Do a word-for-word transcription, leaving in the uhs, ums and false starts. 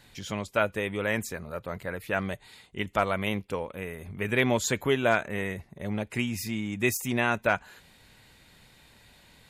Ci sono state violenze, hanno dato anche alle fiamme il Parlamento, e vedremo se quella è una crisi destinata